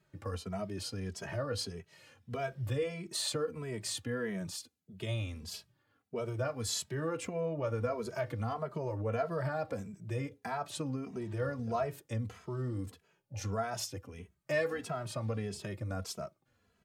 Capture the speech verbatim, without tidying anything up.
person. Obviously, it's a heresy. But they certainly experienced gains, whether that was spiritual, whether that was economical, or whatever happened. They absolutely, their life improved drastically every time somebody has taken that step.